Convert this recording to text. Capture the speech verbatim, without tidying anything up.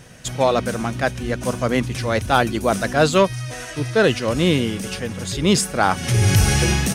Scuola per mancati accorpamenti, cioè tagli, guarda caso tutte regioni di centrosinistra.